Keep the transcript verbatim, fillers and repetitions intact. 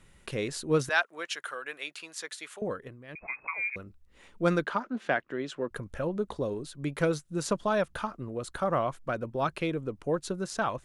case was that which occurred in eighteen sixty-four in Manchester, when the cotton factories were compelled to close because the supply of cotton was cut off by the blockade of the ports of the South